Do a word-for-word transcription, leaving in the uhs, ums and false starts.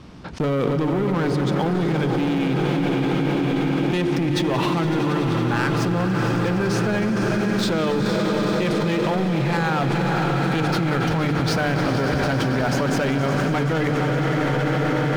The, the rumor is there's only going to be fifty to one hundred rooms maximum in this thing. So if they only have fifteen or twenty percent of their potential guests, let's say, you know, my very